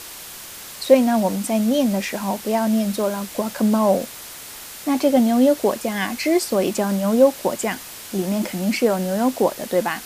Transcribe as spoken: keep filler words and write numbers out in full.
所以呢，我们在念的时候不要念作了 guacamole。那这个牛油果酱啊，之所以叫牛油果酱，里面肯定是有牛油果的，对吧？